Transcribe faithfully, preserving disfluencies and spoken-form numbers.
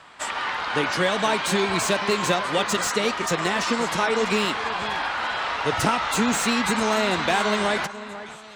They trail by two. We set things up. What's at stake? It's a national title game. The top two seeds in the land battling right